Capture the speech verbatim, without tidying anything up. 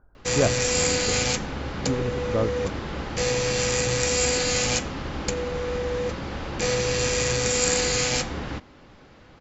Yeah, even if it does work.